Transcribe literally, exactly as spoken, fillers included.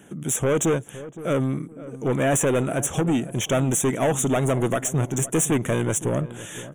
bis heute, ähm, O M R ist ja dann als Hobby entstanden, deswegen auch so langsam gewachsen, hatte deswegen keine Investoren.